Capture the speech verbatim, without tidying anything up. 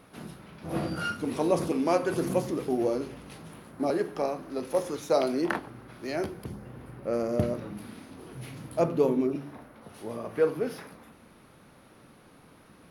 كم خلصتوا مادة الفصل الأول ما يبقى للفصل الثاني يعني آه أبدومن وبيلفس